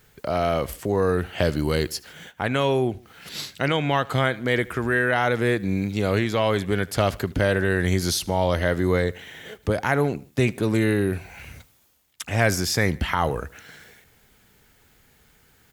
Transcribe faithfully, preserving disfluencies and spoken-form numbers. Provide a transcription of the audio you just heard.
uh, for heavyweights. I know I know Mark Hunt made a career out of it, and you know he's always been a tough competitor, and he's a smaller heavyweight. But I don't think Ilir has the same power.